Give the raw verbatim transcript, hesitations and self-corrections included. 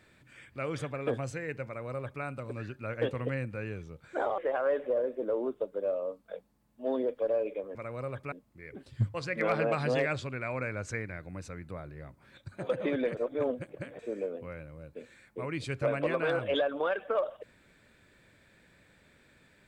La usa para las macetas, para guardar las plantas cuando hay tormenta y eso. No, a veces, a veces lo uso, pero muy esporádicamente. Para guardar las plantas. Bien. O sea que no, vas, no, vas no a llegar es... sobre la hora de la cena, como es habitual, digamos. Posible, posiblemente. Bueno, bueno. Sí. Mauricio, esta bueno, mañana... El almuerzo...